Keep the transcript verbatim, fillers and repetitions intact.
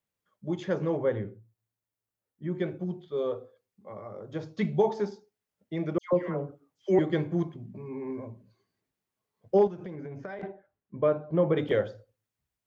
which has no value. You can put uh, uh, just tick boxes in the document, or you can put um, all the things inside, but nobody cares.